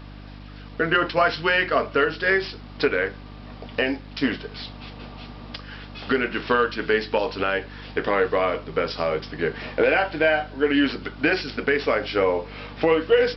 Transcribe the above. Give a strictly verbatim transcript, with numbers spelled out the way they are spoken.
We're going to do it twice a week on Thursdays, today, and Tuesdays. I'm going to defer to baseball tonight. They probably brought the best highlights of the game. And then after that, we're going to use, the, this is the baseline show for the greatest